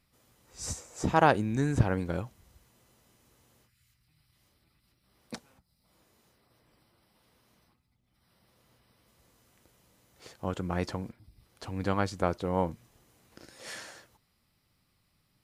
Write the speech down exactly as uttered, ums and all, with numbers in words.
살아있는 사람인가요? 어, 좀 많이 정, 정정하시다 좀.